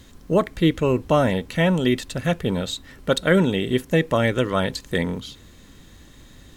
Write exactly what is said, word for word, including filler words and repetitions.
What people buy can lead to happiness, but only if they buy the right things.